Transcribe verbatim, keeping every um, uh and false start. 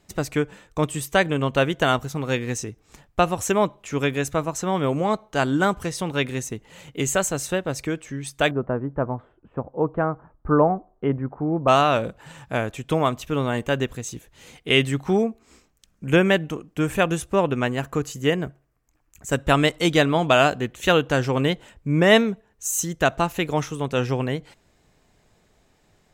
parce que quand tu stagnes dans ta vie, tu as l'impression de régresser. Pas forcément, tu régresses pas forcément, mais au moins tu as l'impression de régresser. Et ça, ça se fait parce que tu stagnes dans ta vie, tu n'avances sur aucun plan et du coup, bah, euh, euh, tu tombes un petit peu dans un état dépressif. Et du coup, de, mettre, de faire du sport de manière quotidienne, ça te permet également bah, là, d'être fier de ta journée, même si tu n'as pas fait grand-chose dans ta journée.